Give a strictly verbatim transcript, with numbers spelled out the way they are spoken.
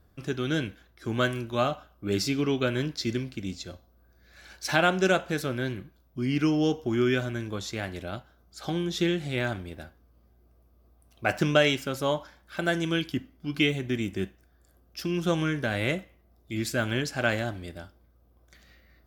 태도는 교만과 외식으로 가는 지름길이죠. 사람들 앞에서는 의로워 보여야 하는 것이 아니라 성실해야 합니다. 맡은 바에 있어서 하나님을 기쁘게 해드리듯 충성을 다해 일상을 살아야 합니다.